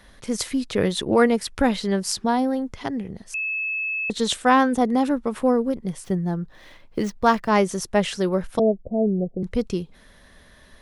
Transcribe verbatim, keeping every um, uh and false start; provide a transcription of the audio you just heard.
His features wore an expression of smiling tenderness, such as Franz had never before witnessed in them. His black eyes especially were full of kindness and pity.